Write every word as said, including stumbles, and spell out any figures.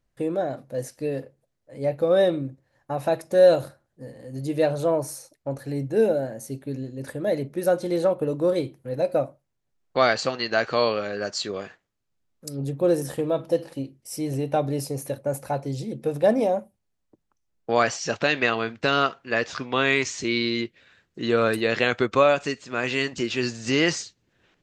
humain, parce que il y a quand même un facteur euh, de divergence entre les deux, hein, c'est que l'être humain, il est plus intelligent que le gorille, on est d'accord? Ouais, ça, on est d'accord euh, là-dessus, ouais. Du coup, les êtres humains, peut-être qu'ils- s'ils établissent une certaine stratégie, ils peuvent gagner, hein. Ouais, c'est certain, mais en même temps, l'être humain, c'est. Il y a, il y aurait un peu peur, tu sais, t'imagines, t'es juste dix.